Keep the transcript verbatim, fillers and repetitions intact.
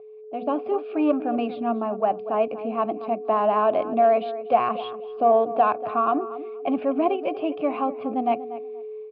There's also free information on my website if you haven't checked that out at nourish dash soul dot com. And if you're ready to take your health to the next